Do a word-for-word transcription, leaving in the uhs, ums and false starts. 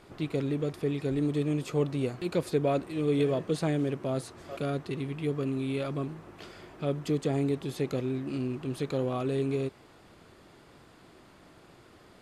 कर ली, बात फेल कर ली, मुझे इन्होंने छोड़ दिया। एक हफ्ते बाद ये वापस आया मेरे पास, कहा तेरी वीडियो बन गई है, अब हम अब जो चाहेंगे तुझसे कर तुमसे करवा लेंगे।